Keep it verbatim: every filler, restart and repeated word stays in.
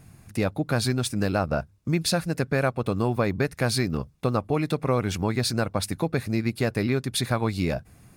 Τιακού καζίνο στην Ελλάδα, μην ψάχνετε πέρα από το Novibet Casino, τον απόλυτο προορισμό για συναρπαστικό παιχνίδι και ατελείωτη ψυχαγωγία.